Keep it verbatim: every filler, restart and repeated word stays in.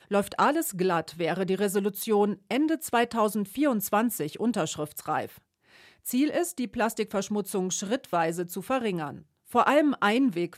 Läuft alles glatt, wäre die Resolution Ende zweitausendvierundzwanzig unterschriftsreif. Ziel ist, die Plastikverschmutzung schrittweise zu verringern. Vor allem Einweg-